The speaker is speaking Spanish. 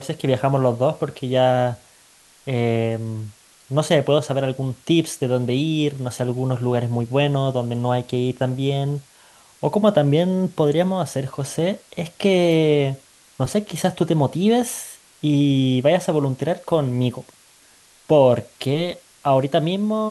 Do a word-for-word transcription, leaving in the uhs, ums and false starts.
veces que viajamos los dos porque ya, em, no sé, puedo saber algún tips de dónde ir, no sé, algunos lugares muy buenos donde no hay que ir también. O como también podríamos hacer, José, es que, no sé, quizás tú te motives y vayas a voluntariar conmigo. Porque ahorita mismo